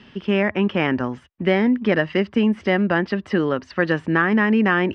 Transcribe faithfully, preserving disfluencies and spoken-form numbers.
care, and candles. Then get a fifteen stem bunch of tulips for just nine ninety-nine